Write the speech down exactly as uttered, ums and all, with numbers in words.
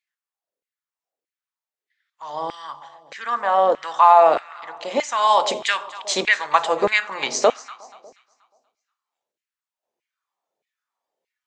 아, 그러면 너가 이렇게 해서 직접 집에 뭔가 적용해 본 게 있어?